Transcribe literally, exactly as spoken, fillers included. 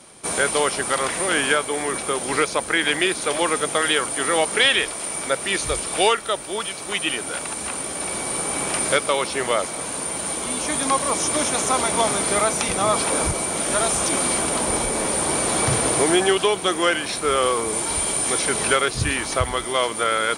Это очень хорошо, и я думаю, что уже с апреля месяца можно контролировать. Уже в апреле написано, сколько будет выделено. Это очень важно. И еще один вопрос. Что сейчас самое главное для России, на ваш взгляд? Для России? Ну, мне неудобно говорить, что значит, для России самое главное